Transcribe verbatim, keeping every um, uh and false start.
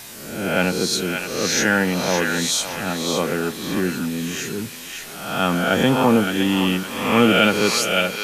benefits of, of sharing intelligence um, with other peers in the industry. Um, I think one of the one of the benefits that